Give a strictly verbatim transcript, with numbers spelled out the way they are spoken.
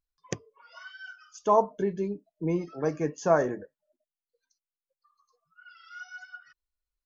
Stop treating me like a child.